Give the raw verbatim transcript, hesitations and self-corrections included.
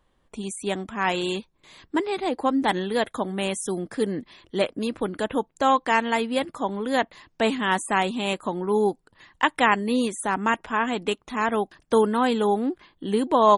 ที่เสี่ยงภัยมันเฮ็ดให้ความดันเลือดของแม่สูงขึ้นและมีผลกระทบต่อการไหลเวียนของเลือดไปหาสายแห่ของลูกอาการนี้สามารถพาให้เด็กทารกโตน้อยลงหรือบ่